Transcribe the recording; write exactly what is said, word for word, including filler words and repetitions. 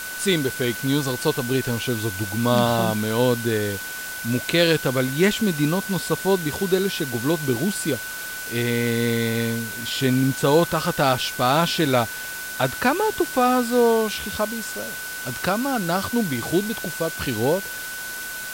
צים בפייק ניוז, ארצות הברית אני חושב זו דוגמה מאוד uh, מוכרת, אבל יש מדינות נוספות, בייחוד אלה שגובלות ברוסיה, uh, שנמצאות תחת ההשפעה שלה. עד כמה התופעה הזו שכיחה בישראל? עד כמה אנחנו, בייחוד בתקופת בחירות,